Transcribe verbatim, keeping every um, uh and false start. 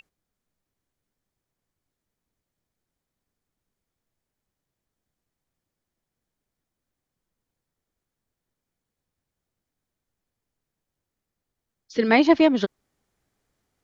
بس المعيشة فيها مش